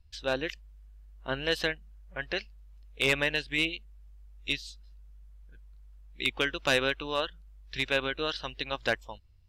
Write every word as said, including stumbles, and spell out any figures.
is valid unless and until a minus b is equal to pi by two or three pi by two or something of that form.